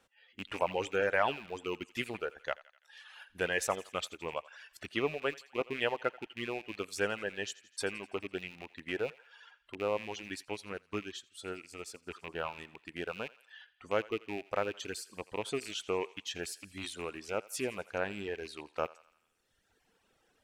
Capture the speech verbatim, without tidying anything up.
И това може да е реално, може да е обективно да е така. Да не е само в нашата глава. В такива моменти, когато няма как от миналото да вземем нещо ценно, което да ни мотивира, тогава можем да използваме бъдещето, за да се вдъхновяваме и мотивираме. Това е което правя чрез въпроса защо и чрез визуализация на крайния резултат.